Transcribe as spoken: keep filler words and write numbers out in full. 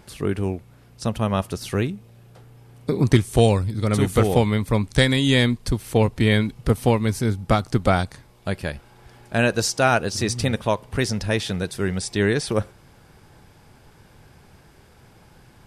through till sometime after three? Until four. He's going to be performing from ten a.m. to four p.m. performances back to back. Okay. And at the start it says ten o'clock presentation. That's very mysterious.